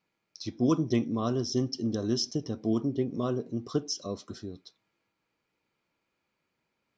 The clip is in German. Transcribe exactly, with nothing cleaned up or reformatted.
Die Bodendenkmale sind in der Liste der Bodendenkmale in Britz aufgeführt.